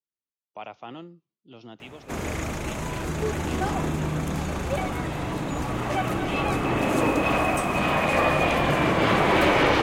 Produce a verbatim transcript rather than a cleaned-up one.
Para Fanon, los nativos de